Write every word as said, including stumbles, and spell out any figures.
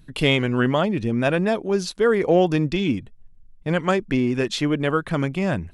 came and reminded him that Annette was very old indeed, and it might be that she would never come again.